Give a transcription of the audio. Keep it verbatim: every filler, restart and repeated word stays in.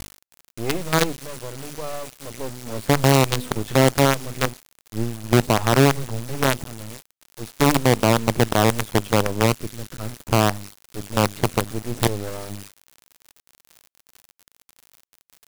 यही भाई इतना गर्मी का मतलब मौसम है, मैं सोच रहा था मतलब जो पहाड़ों में घूमने गया था मैं, उसके ही मैं बारे मतलब बारे में सोच रहा था। वहाँ कितना ठंड था, कितना अच्छी प्रकृति थे वहाँ।